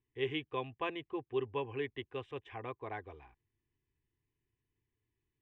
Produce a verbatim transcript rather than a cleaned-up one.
ଏହି କମ୍ପାନୀକୁ ପୂର୍ବଭଳି ଟିକସ ଛାଡ଼ କରାଗଲା।